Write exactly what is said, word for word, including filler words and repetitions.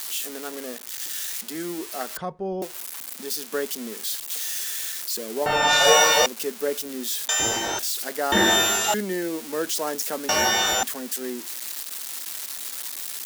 and then I'm going to do a couple. This is breaking news. So, welcome to Kid Breaking News. I got two new merch lines coming in twenty twenty-three.